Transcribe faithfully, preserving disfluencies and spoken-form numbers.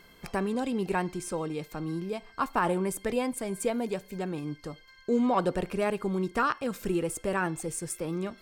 Porta minori migranti soli e famiglie a fare un'esperienza insieme di affidamento, un modo per creare comunità e offrire speranza e sostegno